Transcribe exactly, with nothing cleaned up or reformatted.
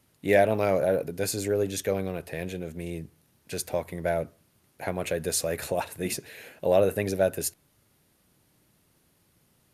Yeah, I don't know. I, this is really just going on a tangent of me just talking about how much I dislike a lot of these, a lot of the things about this